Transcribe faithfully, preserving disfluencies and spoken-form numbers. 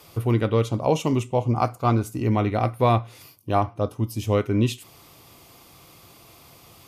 Telefonica Deutschland auch schon besprochen. Adtran ist die ehemalige Adva. Ja, da tut sich heute nicht